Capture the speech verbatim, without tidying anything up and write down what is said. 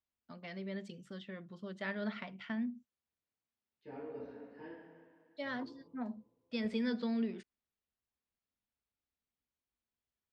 我感觉那边的景色确实不错，加州的海滩。加州的海滩。对啊，就是那种典型的棕榈